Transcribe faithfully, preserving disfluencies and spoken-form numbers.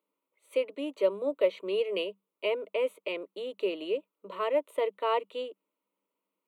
सिडबी जम्मू कश्मीर ने M S M E के लिए भारत सरकार की